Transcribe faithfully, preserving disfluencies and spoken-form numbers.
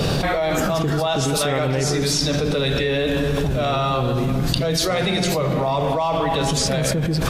I'm, I'm blessed that I got to see the snippet that I did. Um, it's, I think it's what Rob, Robbery does. Just